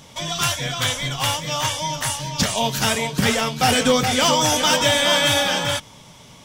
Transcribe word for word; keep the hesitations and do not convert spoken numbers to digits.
اومده ببین آقا اون که آخرین پیامبر دنیا اومده.